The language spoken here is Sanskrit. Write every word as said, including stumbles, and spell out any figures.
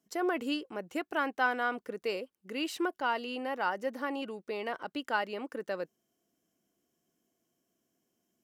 पचमढी मध्यप्रान्तानां कृते ग्रीष्मकालीनराजधानीरूपेण अपि कार्यं कृतवती।